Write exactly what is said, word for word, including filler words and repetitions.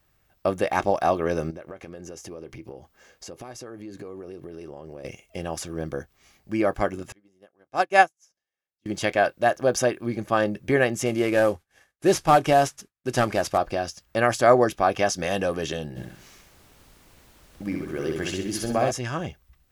of the Apple algorithm that recommends us to other people. So five-star reviews go a really, really long way. And also remember, we are part of the three B Z Network of podcasts. You can check out that website. We can find Beer Night in San Diego, this podcast, the Tomcast podcast, and our Star Wars podcast, Mando Vision. We would really appreciate if you swing by and say hi.